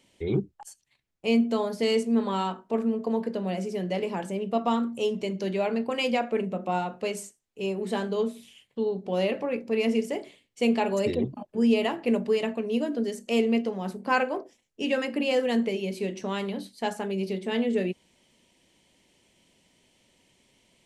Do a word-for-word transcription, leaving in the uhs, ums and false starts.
Sí. Entonces mi mamá por fin como que tomó la decisión de alejarse de mi papá e intentó llevarme con ella, pero mi papá pues eh, usando su poder, por- podría decirse, se encargó de que Sí. no pudiera, que no pudiera conmigo, entonces él me tomó a su cargo y yo me crié durante dieciocho años, o sea, hasta mis dieciocho años yo viví